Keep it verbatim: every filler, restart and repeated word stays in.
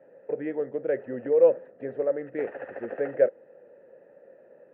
Diego en contra de Kyojuro, quien solamente se está encargando